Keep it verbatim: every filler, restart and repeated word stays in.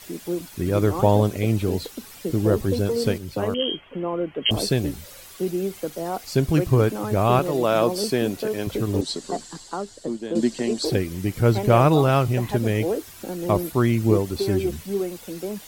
the other fallen angels who represent Satan's army from sinning. It is about Simply put, God allowed sin to enter Lucifer, who then became Satan, because God allowed him to make a free will decision.